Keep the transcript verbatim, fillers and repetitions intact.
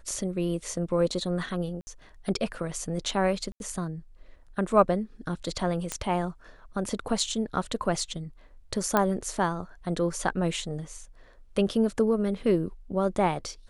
wreaths and wreaths embroidered on the hangings, and Icarus and the chariot of the sun, and Robin, after telling his tale, answered question after question, till silence fell, and all sat motionless, thinking of the woman who, while dead,